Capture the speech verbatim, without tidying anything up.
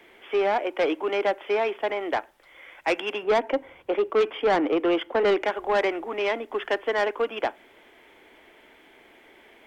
zea eta eguneratzea izanen da. Agiriak herrikoetxean edo eskual elkargoaren gunean ikuskatzen alko dira.